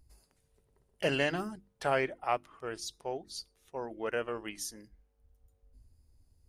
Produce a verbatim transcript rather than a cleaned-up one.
Elena tied up her spouse for whatever reason.